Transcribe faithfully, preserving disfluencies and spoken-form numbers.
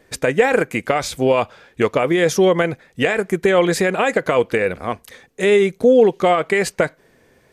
Sitä järkikasvua, joka vie Suomen järkiteolliseen aikakauteen. Aha. Ei kuulkaa kestä